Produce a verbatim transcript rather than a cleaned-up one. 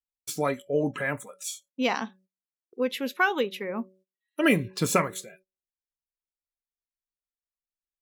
like old pamphlets. Yeah, which was probably true. I mean, to some extent.